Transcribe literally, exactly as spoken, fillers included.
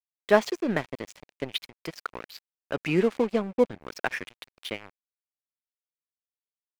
Just as the Methodist had finished his discourse, a beautiful young woman was ushered into the jail.